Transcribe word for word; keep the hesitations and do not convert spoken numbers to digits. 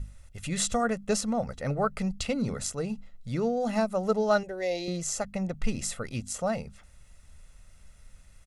If you start at this moment and work continuously, you'll have a little under a second apiece for each slave.